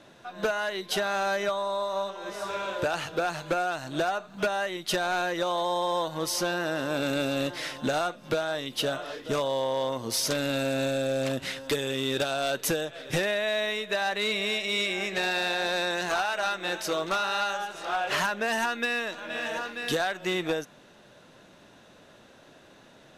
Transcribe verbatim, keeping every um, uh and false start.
لبیک یا به به به لبیک یا حسین لبیک یا حسین غیرت حیدری اینه حرم تو مز همه همه گردی به